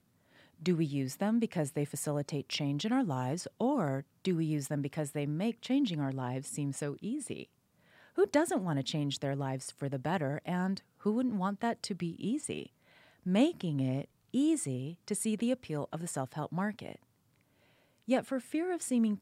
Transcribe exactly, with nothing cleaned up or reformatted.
Do we use them because they facilitate change in our lives, or do we use them because they make changing our lives seem so easy? Who doesn't want to change their lives for the better, and who wouldn't want that to be easy? Making it easy to see the appeal of the self-help market. Yet for fear of seeming